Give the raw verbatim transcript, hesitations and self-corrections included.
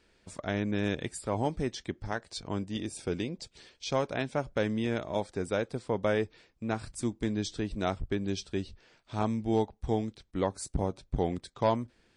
auf eine extra Homepage gepackt und die ist verlinkt. Schaut einfach bei mir auf der Seite vorbei, nachtzug nach hamburg punkt blogspot punkt com.